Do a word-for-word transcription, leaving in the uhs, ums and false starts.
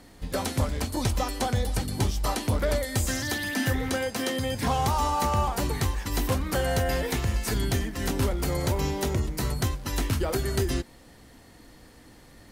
Down on it, push back on it, push back on it. Baby, you're making it hard for me to leave you alone. Y'all leave it.